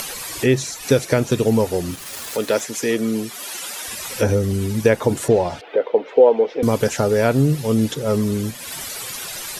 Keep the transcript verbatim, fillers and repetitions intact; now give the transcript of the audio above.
ist das Ganze drumherum. Und das ist eben ähm, der Komfort. Der Komfort muss immer besser werden und ähm,